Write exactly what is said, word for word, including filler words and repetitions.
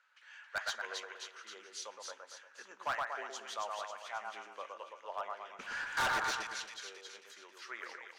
Wrexham were able to create something. Didn't quite pose themselves like you can do, but looked lively and added to the midfield trio.